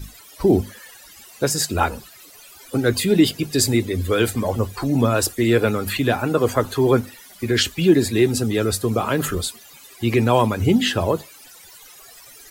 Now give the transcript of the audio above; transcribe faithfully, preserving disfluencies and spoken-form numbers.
Puh, das ist lang. Und natürlich gibt es neben den Wölfen auch noch Pumas, Bären und viele andere Faktoren, die das Spiel des Lebens im Yellowstone beeinflussen. Je genauer man hinschaut,